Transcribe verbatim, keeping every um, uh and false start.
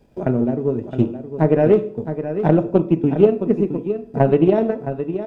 a lo largo de Chile. Agradezco, agradezco a los constituyentes, a Adriana, Adriana.